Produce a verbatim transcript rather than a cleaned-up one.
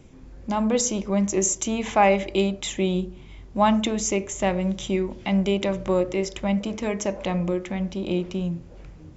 Number sequence is T five eight three one two six seven Q and date of birth is twenty-third September twenty eighteen.